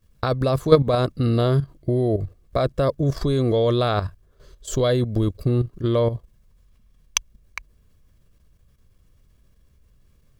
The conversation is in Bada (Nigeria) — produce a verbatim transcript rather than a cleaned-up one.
Ablafue ba nna wo pata ufue ngola suai buekun lo.